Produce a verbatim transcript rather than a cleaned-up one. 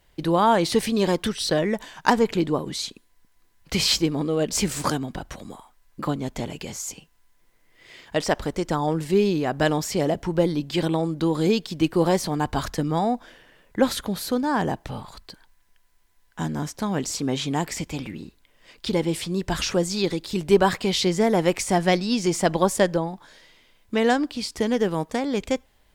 les doigts et se finirait toute seule avec les doigts aussi. Décidément, Noël, c'est vraiment pas pour moi, grogna-t-elle agacée. Elle s'apprêtait à enlever et à balancer à la poubelle les guirlandes dorées qui décoraient son appartement lorsqu'on sonna à la porte. Un instant, elle s'imagina que c'était lui, qu'il avait fini par choisir et qu'il débarquait chez elle avec sa valise et sa brosse à dents. Mais l'homme qui se tenait devant elle était